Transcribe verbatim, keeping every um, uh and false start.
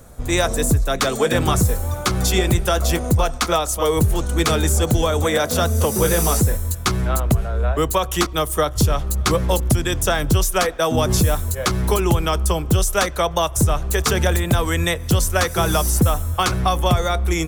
The artist it a girl where them a say. Chain it a drip bad class. Why we foot we no listen boy where you chat up where them a say. Nah, man, I like. We pocket no fracture. We up to the time just like the watch ya. Yeah. Cologne a thump just like a boxer. Catch a girl in our net just like a lobster. And have her clean